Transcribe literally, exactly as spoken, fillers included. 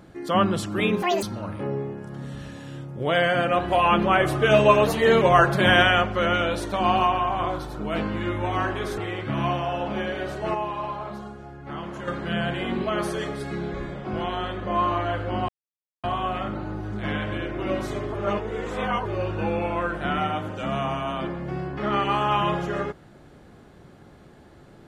It's on the screen for this morning. When upon life's billows you are tempest tossed, when you are dismayed all is lost, count your many blessings one by one, and it will surprise you how the Lord hath done. Count your